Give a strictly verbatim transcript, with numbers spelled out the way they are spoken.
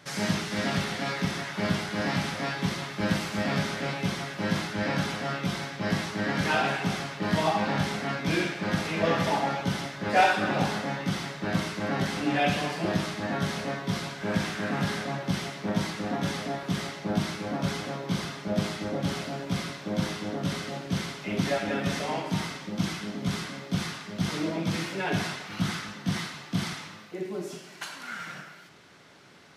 Et pause.